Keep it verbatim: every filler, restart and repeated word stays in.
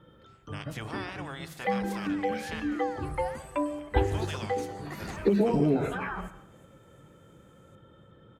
Not too high to worry, step outside and do a set. Goldilocks.